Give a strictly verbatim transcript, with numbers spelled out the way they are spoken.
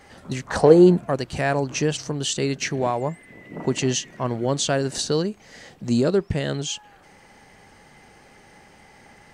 Clean are the cattle just from the state of Chihuahua, which is on one side of the facility. The other pens